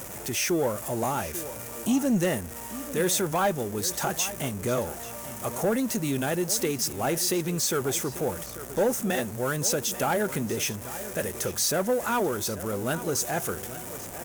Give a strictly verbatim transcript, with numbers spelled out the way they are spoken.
to shore alive. Even then, their survival was touch and go. According to the United States Life-Saving Service report, both men were in such dire condition that it took several hours of relentless effort